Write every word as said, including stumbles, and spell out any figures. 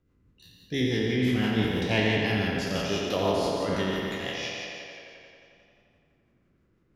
These are used mainly in Italian onions such as Dos or Delicate.